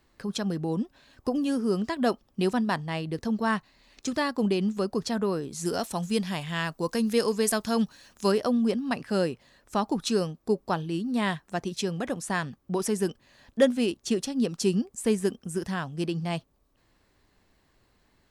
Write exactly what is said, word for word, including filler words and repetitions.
không trăm mười bốn, cũng như hướng tác động nếu văn bản này được thông qua. Chúng ta cùng đến với cuộc trao đổi giữa phóng viên Hải Hà của kênh vê o vê Giao thông với ông Nguyễn Mạnh Khởi, Phó Cục trưởng Cục Quản lý Nhà và Thị trường Bất động sản, Bộ Xây dựng, đơn vị chịu trách nhiệm chính xây dựng dự thảo nghị định này.